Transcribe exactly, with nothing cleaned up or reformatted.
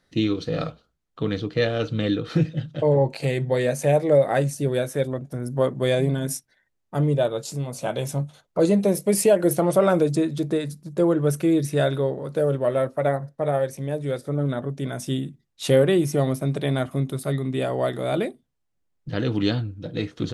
Sí, o sea, con eso quedas melo. Ok, voy a hacerlo. Ay, sí, voy a hacerlo. Entonces voy, voy a de una vez a mirar, a chismosear eso. Oye, entonces, pues si algo estamos hablando, yo, yo te, yo te vuelvo a escribir si algo, o te vuelvo a hablar para, para ver si me ayudas con una rutina así chévere y si vamos a entrenar juntos algún día o algo, dale. Dale, Julián, dale, tú